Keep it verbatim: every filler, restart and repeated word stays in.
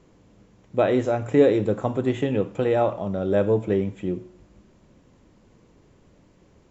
but it's unclear if the competition will play out on a level playing field